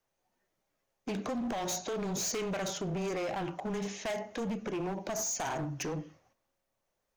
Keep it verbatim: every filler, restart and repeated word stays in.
Il composto non sembra subire alcun effetto di primo passaggio.